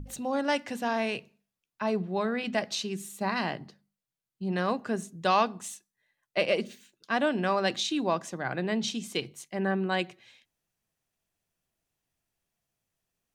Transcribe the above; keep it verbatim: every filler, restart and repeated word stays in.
It's more like because I I worry that she's sad, you know, because dogs, if I don't know, like she walks around and then she sits, and I'm like,